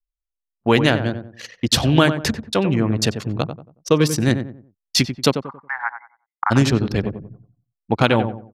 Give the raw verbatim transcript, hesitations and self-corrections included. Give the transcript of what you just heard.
왜냐하면 이 정말 특정 유형의 제품과 서비스는 직접 않으셔도 되거든요. 뭐 가령